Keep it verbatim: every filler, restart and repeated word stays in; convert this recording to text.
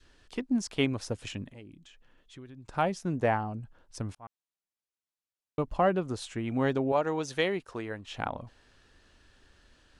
kittens came of sufficient age, she would entice them down some fine to a part of the stream where the water was very clear and shallow.